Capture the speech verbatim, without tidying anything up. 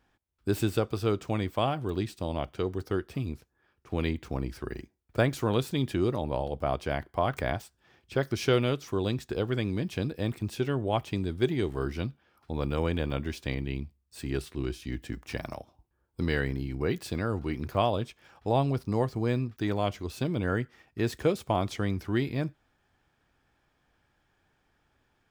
This is episode twenty-five, released on October thirteenth, twenty twenty-three. Thanks for listening to it on the All About Jack podcast. Check the show notes for links to everything mentioned, and consider watching the video version on the Knowing and Understanding C S. Lewis YouTube channel. The Marion E. Waite Center of Wheaton College, along with Northwind Theological Seminary, is co-sponsoring three in